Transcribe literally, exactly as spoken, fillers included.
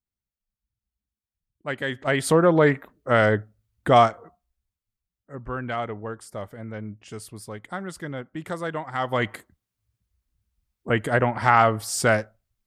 like I, I sort of like uh got burned out of work stuff, and then just was like, I'm just gonna, because I don't have like like I don't have set